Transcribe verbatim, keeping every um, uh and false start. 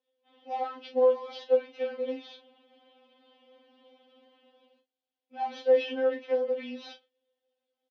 Launch stationaries. Non-stationary activities.